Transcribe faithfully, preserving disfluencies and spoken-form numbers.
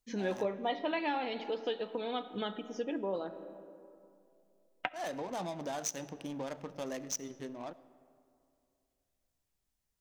isso no meu corpo, mas foi legal, a gente gostou, eu comi uma, uma pizza super boa lá. É, é bom dar uma mudada, sair um pouquinho, embora Porto Alegre seja enorme.